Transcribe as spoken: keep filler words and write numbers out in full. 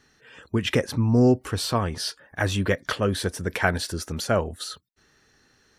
which gets more precise as you get closer to the canisters themselves.